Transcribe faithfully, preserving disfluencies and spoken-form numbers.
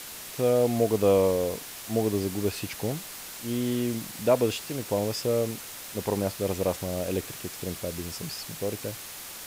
мога да, мога да загубя всичко. И да, бъдещите ми планове са на първо място да разрасна Electric Extreme, това е бизнеса ми с моторите.